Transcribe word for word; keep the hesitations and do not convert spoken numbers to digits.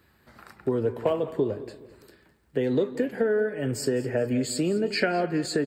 were the Qualipulet. They looked at her and said, "Have you seen the child who said